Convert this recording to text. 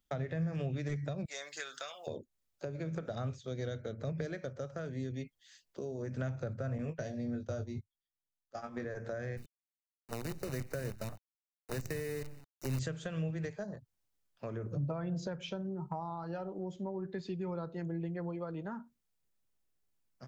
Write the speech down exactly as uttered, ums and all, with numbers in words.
खाली टाइम में मूवी देखता हूँ, गेम खेलता हूँ, और कभी कभी तो डांस वगैरह करता हूँ। पहले करता था, अभी अभी तो इतना करता नहीं हूँ, टाइम नहीं मिलता अभी, काम भी रहता है। मूवी तो देखता रहता हूँ। वैसे इंसेप्शन मूवी देखा है, हॉलीवुड का? द इंसेप्शन, हाँ यार उसमें उल्टे सीधी हो जाती है बिल्डिंगें, वही वाली ना।